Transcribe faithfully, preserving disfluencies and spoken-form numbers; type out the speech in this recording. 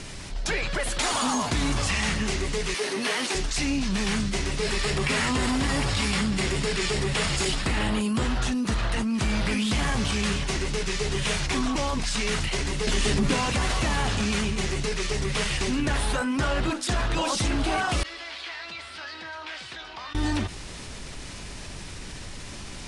날 스치는 강한 느낌 시간이 멈춘 듯한 기분 향기 그 몸짓 더 가까이 낯선 널 붙잡고 싶어